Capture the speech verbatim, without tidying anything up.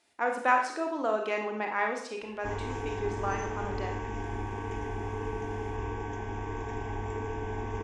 I was about to go below again when my eye was taken by the two figures lying upon the deck.